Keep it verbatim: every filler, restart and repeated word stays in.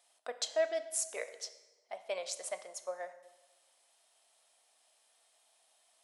Perturbed spirit. I finished the sentence for her.